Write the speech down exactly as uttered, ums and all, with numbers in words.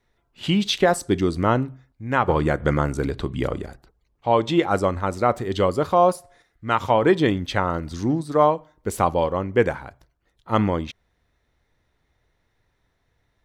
هیچ کس به جز من نباید به منزل تو بیاید. حاجی از آن حضرت اجازه خواست مخارج این چند روز را به سواران بدهد، اما